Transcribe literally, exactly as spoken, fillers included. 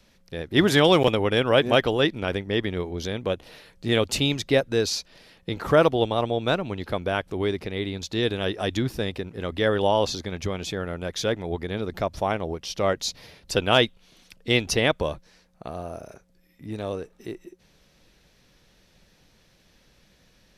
Yeah, he was the only one that went in, right? Yeah. Michael Leighton, I think, maybe knew it was in. But, you know, teams get this incredible amount of momentum when you come back the way the Canadians did. And I, I do think, and, you know, Gary Lawless is going to join us here in our next segment. We'll get into the Cup final, which starts tonight in Tampa. Uh, you know, it,